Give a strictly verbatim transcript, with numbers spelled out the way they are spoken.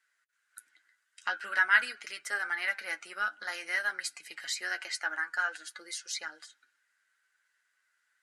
El programari utilitza de manera creativa la idea de mistificació d'aquesta branca dels estudis socials.